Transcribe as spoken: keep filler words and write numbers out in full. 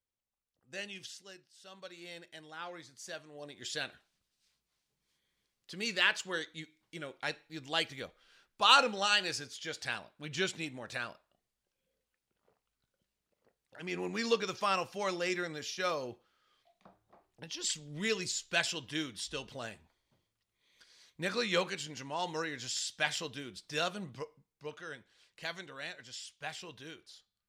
then you've slid somebody in and Lowry's at seven one at your center. To me, that's where you you know I you'd like to go. Bottom line is it's just talent. We just need more talent. I mean, when we look at the Final Four later in the show, it's just really special dudes still playing. Nikola Jokic and Jamal Murray are just special dudes. Devin Booker and Kevin Durant are just special dudes.